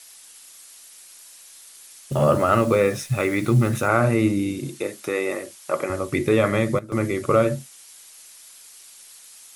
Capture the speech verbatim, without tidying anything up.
No, hermano, pues ahí vi tus mensajes y este, apenas los vi te llamé, cuéntame qué hay por ahí.